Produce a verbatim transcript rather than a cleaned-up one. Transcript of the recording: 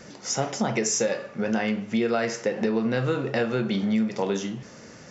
Sometimes I get sad when I realise that there will never ever be new mythology.